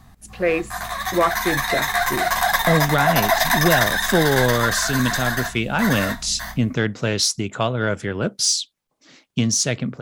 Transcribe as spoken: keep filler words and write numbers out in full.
place, what did Jack do? All right. Well, for cinematography, I went in third place, The Color of Your Lips. In second